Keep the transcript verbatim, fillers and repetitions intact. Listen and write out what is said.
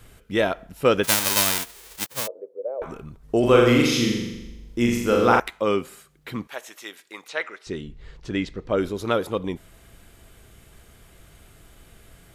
yeah, further down the line, you can't live without them. Although the issue is the lack of competitive integrity to these proposals. I know it's not an